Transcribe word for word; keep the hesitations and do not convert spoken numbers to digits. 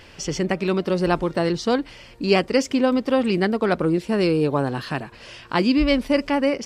sesenta kilómetros de la Puerta del Sol y a tres kilómetros lindando con la provincia de Guadalajara. Allí viven cerca de